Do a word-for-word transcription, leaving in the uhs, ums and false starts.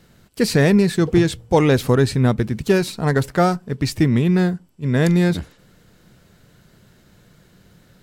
Και σε έννοιες οι οποίες πολλές φορές είναι απαιτητικές, αναγκαστικά επιστήμη είναι, είναι έννοιες. Ναι.